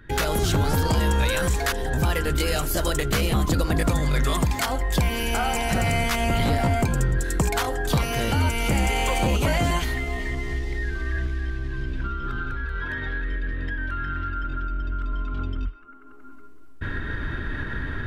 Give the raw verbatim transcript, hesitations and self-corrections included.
She wants to live, yeah. 말해도 돼요, 써봐도 돼요. 조금만 더 도움을 줘. Okay, yeah. Okay, yeah.